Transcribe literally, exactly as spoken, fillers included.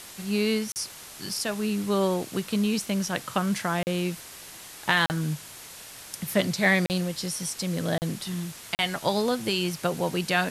use, so we will, we can use things like Contrave, um, phentermine, which is a stimulant, mm. and all of these, but what we don't